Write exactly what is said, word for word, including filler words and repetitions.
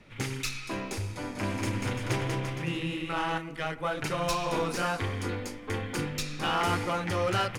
Mi manca qualcosa, ma quando la